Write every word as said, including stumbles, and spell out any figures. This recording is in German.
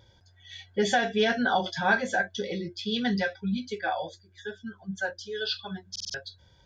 Deshalb werden auch tagesaktuelle Themen der Politiker aufgegriffen und satirisch kommentiert.